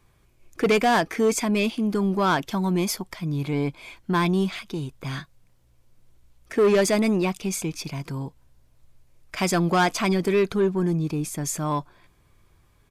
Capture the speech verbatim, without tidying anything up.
그대가 그 자매의 행동과 경험에 속한 일을 많이 하게 했다. 그 여자는 약했을지라도 가정과 자녀들을 돌보는 일에 있어서